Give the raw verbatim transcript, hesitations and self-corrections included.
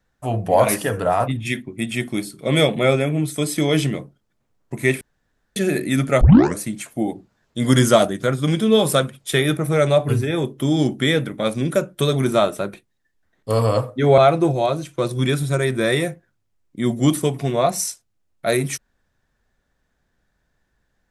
O box Mas, quebrado. ridículo, ridículo isso. Ô, meu, mas eu lembro como se fosse hoje, meu. Porque a gente tinha ido pra rua, assim, tipo, engurizada. Então era tudo muito novo, sabe? Tinha ido pra Florianópolis, eu, tu, o Pedro, mas nunca toda gurizada, sabe? Aham. E o Ardo Rosa, tipo, as gurias trouxeram a ideia e o Guto falou com nós. Aí a gente